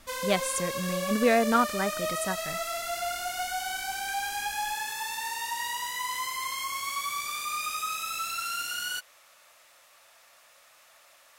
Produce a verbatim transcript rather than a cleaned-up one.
Yes, certainly, and we are not likely to suffer.